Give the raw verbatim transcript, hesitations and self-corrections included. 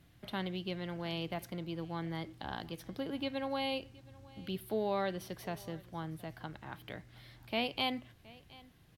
time to be given away, that's going to be the one that uh, gets completely given away before the successive ones that come after. Okay, and